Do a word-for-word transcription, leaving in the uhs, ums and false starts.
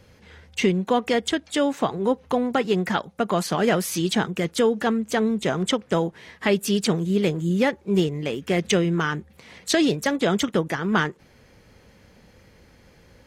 全國嘅出租房屋供不應求，不過所有市場嘅租金增長速度係自從二零二一年嚟嘅最慢。雖然增長速度減慢，